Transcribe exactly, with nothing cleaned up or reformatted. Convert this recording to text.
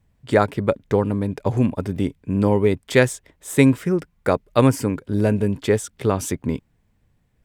ꯌꯥꯈꯤꯕ tournament ꯑꯍꯨꯝ ꯑꯗꯨꯗꯤ Norway chess, Sinquefield ꯀꯞ ꯑꯃꯁꯨꯡ ꯂꯟꯗꯟ ꯆꯦꯁ ꯀ꯭ꯂꯥꯁꯤꯛꯅꯤ꯫